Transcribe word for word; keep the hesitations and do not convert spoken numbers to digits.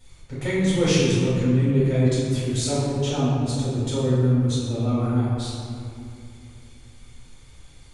The King's wishes were communicated through several channels to the Tory members of the Lower House.